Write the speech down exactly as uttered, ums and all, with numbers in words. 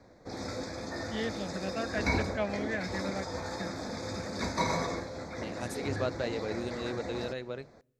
ये सोच रहा था टेंशन कम हो गया हंसी मजाक। हंसी किस बात पे आई है भाई तुझे, मुझे बताइए जरा एक बार।